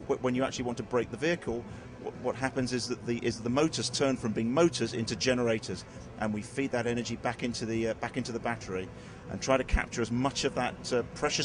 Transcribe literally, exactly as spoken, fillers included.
When you actually want to brake the vehicle, what happens is that the is the motors turn from being motors into generators, and we feed that energy back into the uh, back into the battery, and try to capture as much of that uh, precious